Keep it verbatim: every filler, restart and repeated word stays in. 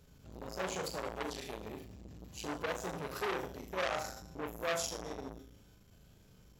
לנושא שעושה רבי שכלי, שהוא בעצם יוכיח, פיתח, מפרש שונים